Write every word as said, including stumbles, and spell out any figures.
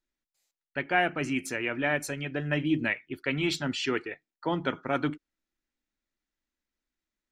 Такая позиция является недальновидной и в конечном счете контрпродуктивной.